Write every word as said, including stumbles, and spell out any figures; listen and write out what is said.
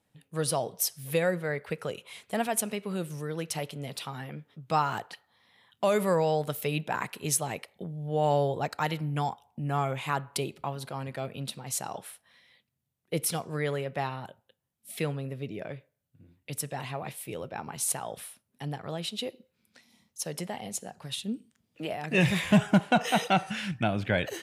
results very, very quickly. Then I've had some people who have really taken their time, but overall the feedback is like, whoa, like I did not know how deep I was going to go into myself. It's not really about filming the video. It's about how I feel about myself and that relationship. So did that answer that question? Yeah. Okay. That was great.